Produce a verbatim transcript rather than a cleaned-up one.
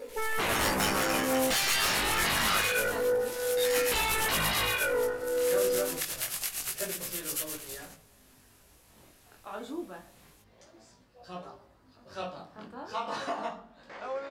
عجوبة. خطأ خطأ خطأ.